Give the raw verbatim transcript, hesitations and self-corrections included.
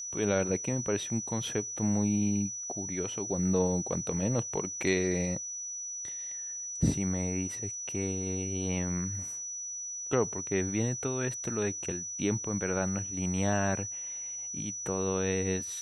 Pues la verdad que me parece un concepto muy curioso cuando, cuanto menos, porque si me dices que, mm, claro, porque viene todo esto, lo de que el tiempo en verdad no es lineal y todo es